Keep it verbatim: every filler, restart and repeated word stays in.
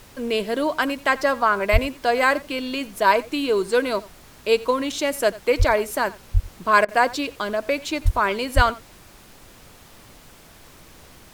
नेहरू आनी ताच्या वांगड्यांनी तयार केल्ली जायती येवजण्यो एकुणीशें सत्तेचाळीसांत भारताची अनपेक्षीत फाळणी जावन